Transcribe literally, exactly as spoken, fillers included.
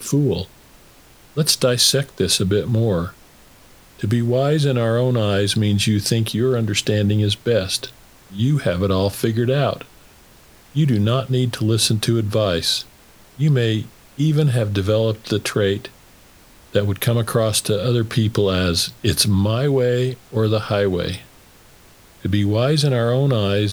fool. Let's dissect this a bit more. To be wise in our own eyes means you think your understanding is best. You have it all figured out. You do not need to listen to advice. You may even have developed the trait that would come across to other people as, it's my way or the highway. To be wise in our own eyes